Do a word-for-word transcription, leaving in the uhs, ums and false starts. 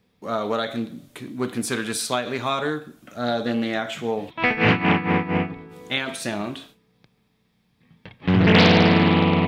uh, what I can would consider just slightly hotter uh, than the actual amp sound.